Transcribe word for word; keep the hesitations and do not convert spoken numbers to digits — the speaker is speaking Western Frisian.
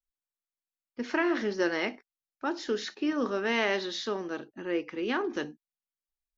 De fraach is dan ek: wat soe Skylge wêze sonder rekreanten?